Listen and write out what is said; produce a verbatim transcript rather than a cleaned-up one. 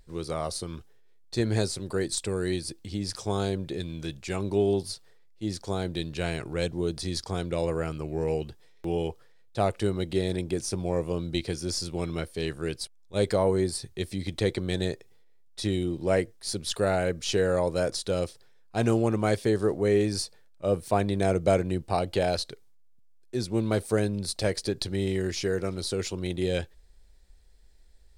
It was awesome. Tim has some great stories. He's climbed in the jungles. He's climbed in giant redwoods. He's climbed all around the world. We'll talk to him again and get some more of them because this is one of my favorites. Like always, if you could take a minute to like, subscribe, share, all that stuff. I know one of my favorite ways of finding out about a new podcast is when my friends text it to me or share it on the social media.